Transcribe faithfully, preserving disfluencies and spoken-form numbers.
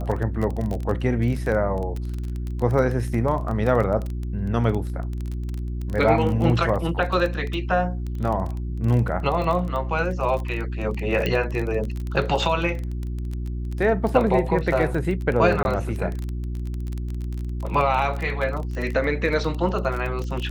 por ejemplo, como cualquier víscera o cosa de ese estilo, a mí la verdad no me gusta. Me da un, mucho un, tra- asco. Un taco de tripita. No, nunca. No, no, no puedes. Oh, ok, ok, ok, ya, ya entiendo, ya entiendo. El pozole. Sí, el pozole sí, fíjate está... que este sí, pero bueno, de la maciza. Ah, ok, bueno, sí, también tienes un punto, también a mí me gusta mucho